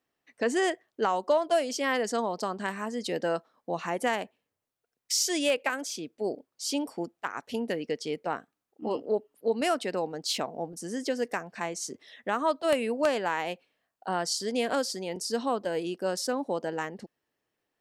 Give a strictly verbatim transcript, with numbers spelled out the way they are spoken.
可是老公对于现在的生活状态，他是觉得我还在事业刚起步辛苦打拼的一个阶段，我我我没有觉得我们穷，我们只是就是刚开始。然后对于未来呃十年二十年之后的一个生活的蓝图，